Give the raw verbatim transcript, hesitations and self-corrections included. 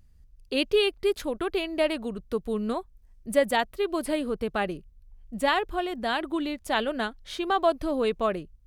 এটি একটি ছোট টেন্ডারে গুরুত্বপূর্ণ, যা যাত্রীবোঝাই হতে পারে, যার ফলে দাঁড়গুলির চালনা সীমাবদ্ধ হয়ে পড়ে।